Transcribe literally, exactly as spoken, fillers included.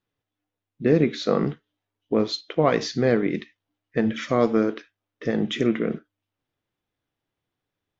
Derrickson was twice married and fathered ten children.